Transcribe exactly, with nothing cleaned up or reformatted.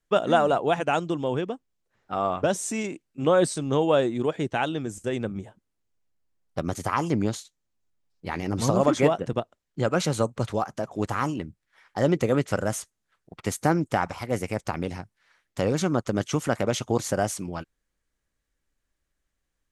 لا لا، واحد عنده الموهبة اه. بس ناقص ان هو يروح يتعلم ازاي ينميها. طب ما تتعلم يا اسطى، يعني انا ما هو ما مستغربك فيش وقت جدا. بقى. يا باشا ظبط وقتك وتعلم، ادام انت جامد في الرسم وبتستمتع بحاجه زي كده بتعملها. طب يا باشا ما ت- ما تشوف لك يا باشا كورس رسم ولا